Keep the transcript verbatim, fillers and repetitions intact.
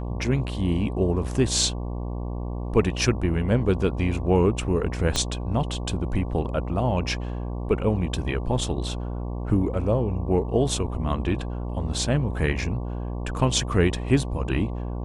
drink ye all of this. But it should be remembered that these words were addressed not to the people at large, but only to the apostles, who alone were also commanded, on the same occasion, to consecrate his body